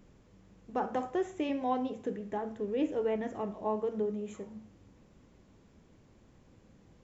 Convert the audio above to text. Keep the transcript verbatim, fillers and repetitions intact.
but doctors say more needs to be done to raise awareness on organ donation